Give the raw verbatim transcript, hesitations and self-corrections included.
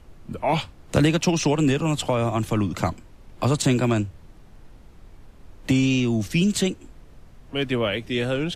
Nå. Der ligger to sorte netundertrøjer og en forludkam. Og så tænker man, det er jo fine ting. Men det var ikke det, jeg havde ønsket.